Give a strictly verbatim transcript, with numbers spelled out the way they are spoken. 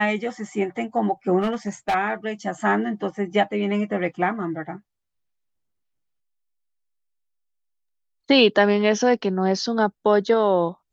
ellos se sienten como que uno los está rechazando, entonces ya te vienen y te reclaman, ¿verdad? Sí, también eso de que no es un apoyo